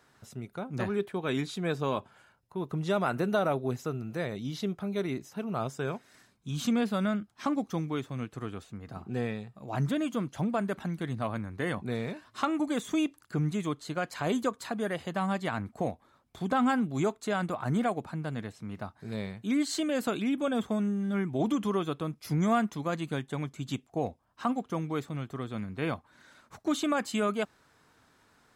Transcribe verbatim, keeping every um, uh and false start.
맞습니까? 네. 더블유티오가 일 심에서 그거 금지하면 안 된다라고 했었는데 이 심 판결이 새로 나왔어요. 이 심에서는 한국 정부의 손을 들어줬습니다. 네. 완전히 좀 정반대 판결이 나왔는데요. 네. 한국의 수입 금지 조치가 자의적 차별에 해당하지 않고 부당한 무역 제한도 아니라고 판단을 했습니다. 네. 일 심에서 일본의 손을 모두 들어줬던 중요한 두 가지 결정을 뒤집고 한국 정부의 손을 들어줬는데요. 후쿠시마 지역의